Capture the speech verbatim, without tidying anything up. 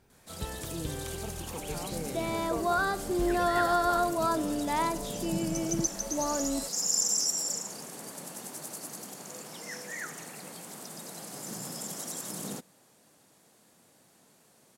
There was no one that you want.